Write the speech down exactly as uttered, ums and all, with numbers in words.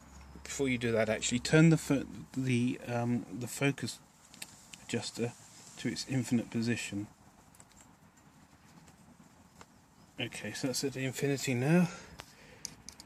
before you do that, actually turn the fo the um, the focus adjuster to its infinite position. Okay, so that's at the infinity now.